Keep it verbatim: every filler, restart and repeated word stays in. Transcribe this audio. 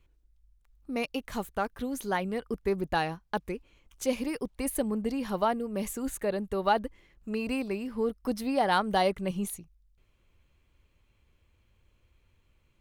ਮੈਂ ਇੱਕ ਹਫ਼ਤਾ ਕਰੂਜ਼ ਲਾਈਨਰ ਉੱਤੇ ਬਿਤਾਇਆ ਅਤੇ ਚਿਹਰੇ ਉੱਤੇ ਸਮੁੰਦਰੀ ਹਵਾ ਨੂੰ ਮਹਿਸੂਸ ਕਰਨ ਤੋਂ ਵੱਧ ਮੇਰੇ ਲਈ ਹੋਰ ਕੁੱਝ ਵੀ ਆਰਾਮਦਾਇਕ ਨਹੀਂ ਸੀ।